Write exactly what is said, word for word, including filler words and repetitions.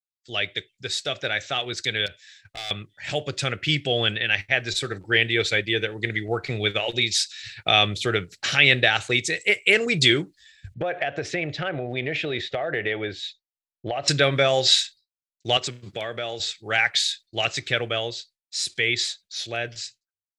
like the, the stuff that I thought was going to um, help a ton of people. And, and I had this sort of grandiose idea that we're going to be working with all these um, sort of high-end athletes. And, and we do. But at the same time, when we initially started, it was lots of dumbbells, lots of barbells, racks, lots of kettlebells, space, sleds,